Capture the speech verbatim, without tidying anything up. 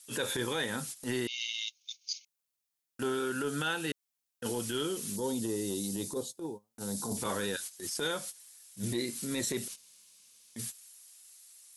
tout à fait vrai. Hein. Et le, le mâle est numéro deux. Bon, il est, il est costaud hein, comparé à ses sœurs, mais, mais c'est